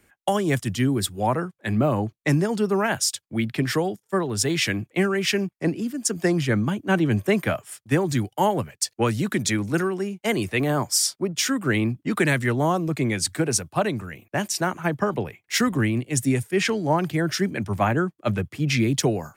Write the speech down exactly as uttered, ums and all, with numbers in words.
All you have to do is water and mow, and they'll do the rest. Weed control, fertilization, aeration, and even some things you might not even think of. They'll do all of it, while you can do literally anything else. With TruGreen, you can have your lawn looking as good as a putting green. That's not hyperbole. TruGreen is the official lawn care treatment provider of the P G A Tour.